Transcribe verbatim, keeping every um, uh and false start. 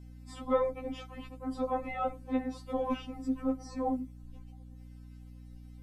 Zugang entspricht unserer derartigen historischen Situation.